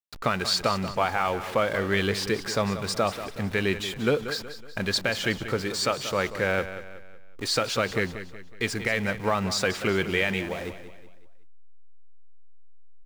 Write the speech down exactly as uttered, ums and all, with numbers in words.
kind of stunned by how photorealistic some of the stuff in Village looks, and especially because it's such like a it's such like a it's a game that runs so fluidly anyway.